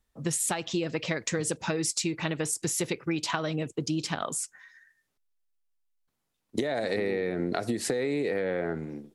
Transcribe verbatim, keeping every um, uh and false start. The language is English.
the psyche of a character as opposed to kind of a specific retelling of the details. Yeah, um, as you say, um,